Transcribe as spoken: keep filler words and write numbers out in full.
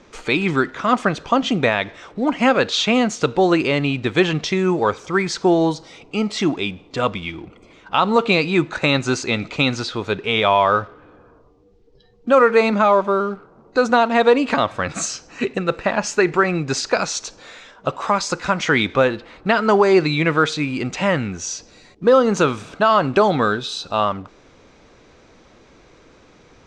favorite conference punching bag won't have a chance to bully any Division two or three schools into a W. I'm looking at you, Kansas, and Kansas with an A R. Notre Dame, however, does not have any conference. In the past, they bring disgust across the country, but not in the way the university intends. Millions of non-domers, um,